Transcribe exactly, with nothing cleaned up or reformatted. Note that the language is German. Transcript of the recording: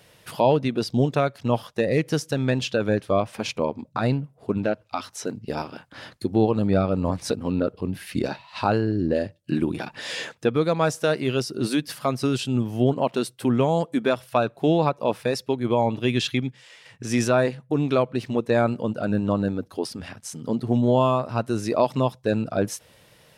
Frau, die bis Montag noch der älteste Mensch der Welt war, verstorben. hundertachtzehn Jahre. Geboren im Jahre neunzehnhundertvier. Halleluja. Der Bürgermeister ihres südfranzösischen Wohnortes Toulon, Hubert Falco, hat auf Facebook über André geschrieben, sie sei unglaublich modern und eine Nonne mit großem Herzen. Und Humor hatte sie auch noch, denn als